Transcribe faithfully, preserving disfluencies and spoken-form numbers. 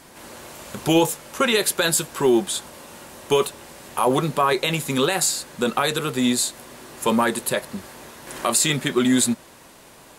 Both pretty expensive probes, but I wouldn't buy anything less than either of these for my detecting. I've seen people using